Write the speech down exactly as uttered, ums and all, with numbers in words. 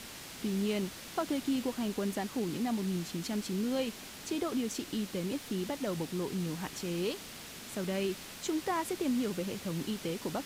Tuy nhiên, vào thời kỳ cuộc hành quân gian khổ những năm một nghìn chín trăm chín mươi, chế độ điều trị y tế miễn phí bắt đầu bộc lộ nhiều hạn chế. Sau đây, chúng ta sẽ tìm hiểu về hệ thống y tế của Bắc